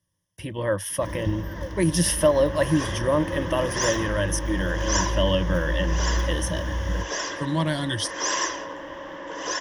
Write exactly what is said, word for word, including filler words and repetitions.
people are fucking... Wait, he just fell over, like he was drunk and thought it was a good idea to ride a scooter and then fell over and hit his head. From what I understand...